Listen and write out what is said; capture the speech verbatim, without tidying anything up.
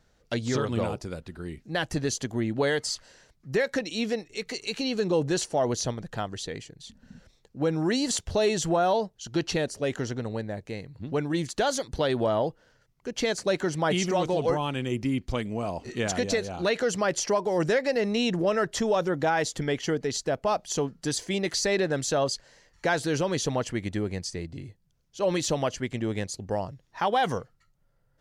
a year Certainly ago. Certainly not to that degree. Not to this degree, where it's there could even it could, it could even go this far with some of the conversations. When Reeves plays well, there's a good chance Lakers are going to win that game. Mm-hmm. When Reeves doesn't play well, good chance Lakers might even struggle. Even with LeBron or, and A D playing well. Yeah, it's a good yeah, chance yeah. Lakers might struggle, or they're going to need one or two other guys to make sure that they step up. So does Phoenix say to themselves, guys, there's only so much we could do against A D. There's only so much we can do against LeBron. However,